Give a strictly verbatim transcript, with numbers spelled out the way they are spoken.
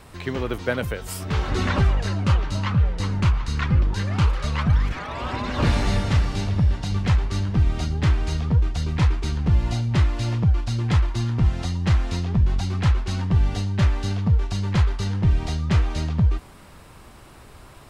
cumulative benefits.